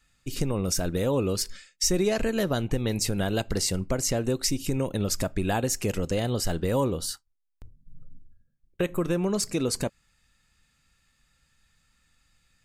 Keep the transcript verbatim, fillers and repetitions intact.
oxígeno en los alveolos, sería relevante mencionar la presión parcial de oxígeno en los capilares que rodean los alveolos. Recordémonos que los capilares